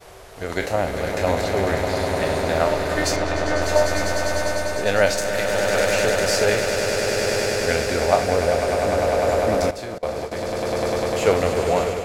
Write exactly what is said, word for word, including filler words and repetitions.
We have a good time, like telling stories. And now, increasingly, the interesting thing that I should to say, we're going to do a lot more of that. Too, by the way. Show number one.